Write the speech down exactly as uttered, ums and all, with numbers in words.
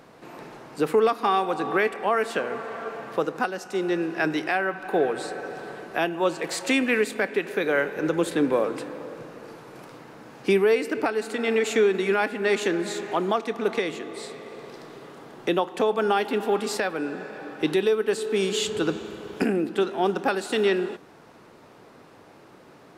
Zafrullah Khan was a great orator for the Palestinian and the Arab cause and was an extremely respected figure in the Muslim world. He raised the Palestinian issue in the United Nations on multiple occasions. In October nineteen forty-seven, he delivered a speech to the, to, on the Palestinian